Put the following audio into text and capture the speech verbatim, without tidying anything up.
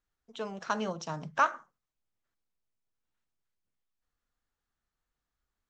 좀 감이 오지 않을까?